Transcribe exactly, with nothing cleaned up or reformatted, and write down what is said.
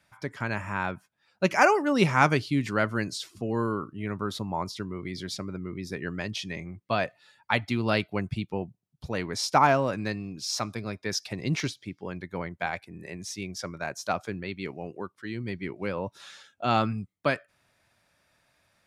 to kind of have, like, I don't really have a huge reverence for Universal monster movies or some of the movies that you're mentioning, but I do like when people play with style, and then something like this can interest people into going back and, and seeing some of that stuff. And maybe it won't work for you, maybe it will. Um, but